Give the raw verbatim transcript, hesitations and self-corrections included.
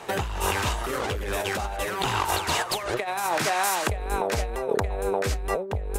Work it out. Work out.